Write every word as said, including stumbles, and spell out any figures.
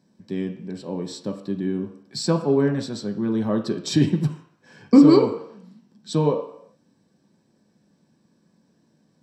dude, there's always stuff to do. Self-awareness is like really hard to achieve. Mm-hmm. So, so